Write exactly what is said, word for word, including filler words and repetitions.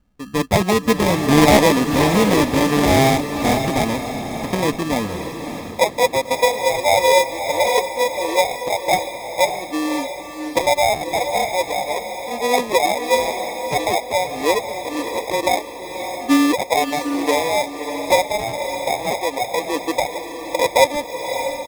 တိုက်ပွဲဖြစ်တဲ့နေရာပေါ့လေဒီနေ့နေနေနေဖြစ်တာလေအခုလည်းပြလိုက်တယ်